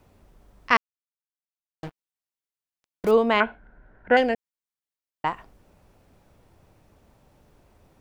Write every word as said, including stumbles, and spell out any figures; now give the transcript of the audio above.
อ่ะรู้ไหมเรื่องนั้นละ